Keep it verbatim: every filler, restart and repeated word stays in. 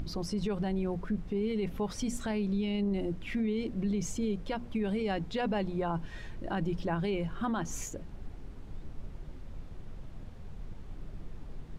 Sans Cisjordanie occupée, les forces israéliennes tuées, blessées et capturées à Jabalia, a déclaré Hamas.